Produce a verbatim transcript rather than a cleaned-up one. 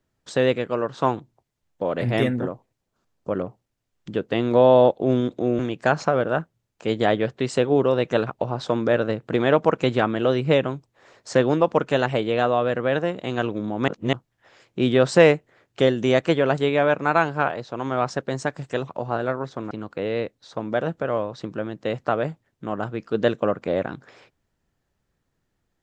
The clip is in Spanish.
sé de qué color son. Por Entiendo. ejemplo, Polo, yo tengo un, un- mi casa, ¿verdad? Que ya yo estoy seguro de que las hojas son verdes. Primero porque ya me lo dijeron. Segundo porque las he llegado a ver verdes en algún momento. Y yo sé que el día que yo las llegue a ver naranja, eso no me va a hacer pensar que es que las hojas del árbol son, sino que son verdes, pero simplemente esta vez no las vi del color que eran.